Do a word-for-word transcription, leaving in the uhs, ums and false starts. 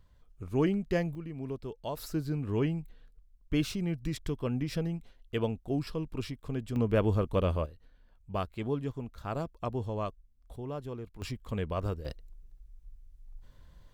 Rowing ট্যাঙ্কগুলি মূলত off season rowing, পেশী নির্দিষ্ট কন্ডিশনিং এবং কৌশল প্রশিক্ষণের জন্য ব্যবহার করা হয়, বা কেবল যখন খারাপ আবহাওয়া খোলা জলের প্রশিক্ষণে বাধা দেয়।